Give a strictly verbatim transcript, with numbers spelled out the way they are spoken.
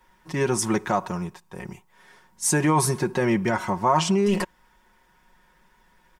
и развлекателните теми. Сериозните теми бяха важни.